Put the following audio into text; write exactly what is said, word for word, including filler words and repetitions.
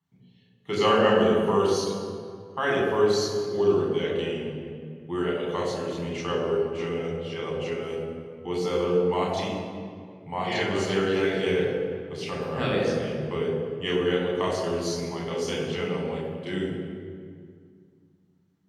'Cause I remember the first probably the first quarter of that game, we were at a concert, it was me, Trevor, Jonah, shout out Jonah, what was the other Monty? Monty Yeah, was Monty there, was there yeah, too. yeah. I was trying to Hell remember his yeah. name, but, yeah, we were at the concerts, and, like, I was saying to Jonah, I'm like, "Dude"